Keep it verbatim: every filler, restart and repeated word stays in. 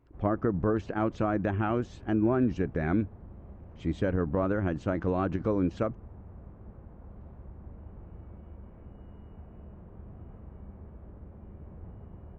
Parker burst outside the house and lunged at them. She said her brother had psychological and sub